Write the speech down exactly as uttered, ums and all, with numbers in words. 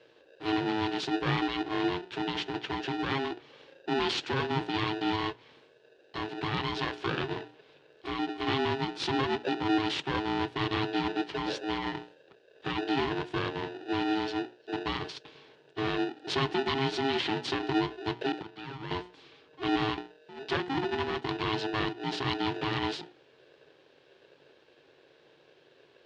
uh, some ramen, uh, traditional Turkish ramen. We start with the idea of God as our Father. And, and I know that some other people may struggle with that idea because the idea of a Father maybe isn't the best. Um, so I think that is an issue, it's something that, that people deal with. And uh, talk a little bit about that, guys, about this idea of God as